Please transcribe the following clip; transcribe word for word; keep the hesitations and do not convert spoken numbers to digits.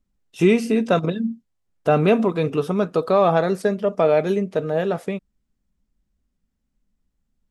Sí, sí, también. También, porque incluso me toca bajar al centro a pagar el internet de la finca.